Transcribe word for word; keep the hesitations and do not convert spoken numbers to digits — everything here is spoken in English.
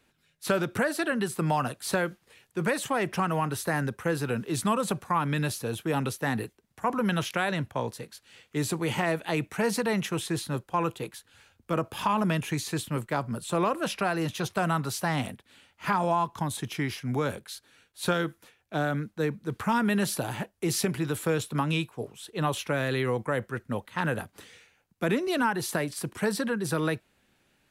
So the president is the monarch. So the best way of trying to understand the president is not as a prime minister as we understand it. The problem in Australian politics is that we have a presidential system of politics but a parliamentary system of government. So a lot of Australians just don't understand how our constitution works. So um, the, the prime minister is simply the first among equals in Australia or Great Britain or Canada. But in the United States, the president is elected